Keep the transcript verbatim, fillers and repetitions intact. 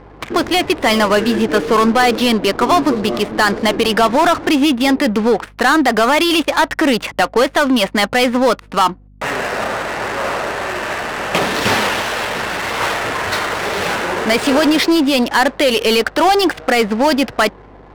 После официального визита Сооронбая Джейнбекова в Узбекистан на переговорах президенты двух стран договорились открыть такое совместное производство. На сегодняшний день Артель Электроникс производит почти